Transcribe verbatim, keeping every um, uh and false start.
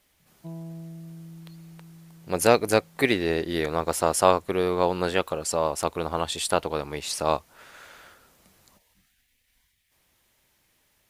まあ、ざ、ざっくりでいいよ。なんかさ、サークルが同じやからさ、サークルの話したとかでもいいしさ。